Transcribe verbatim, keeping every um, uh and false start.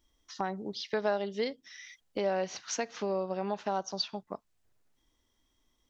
enfin, ou qui peuvent arriver. Et euh, c'est pour ça qu'il faut vraiment faire attention, quoi.